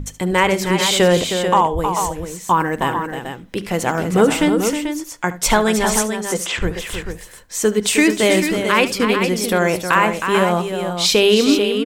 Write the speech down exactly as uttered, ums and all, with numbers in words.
And that is, and that we should, should always, always honor them, honor them because, because our emotions, our emotions are telling, are telling us, us the truth. truth. So the so truth the is, truth when is, I tune into the story, story, I feel, I feel shame, shame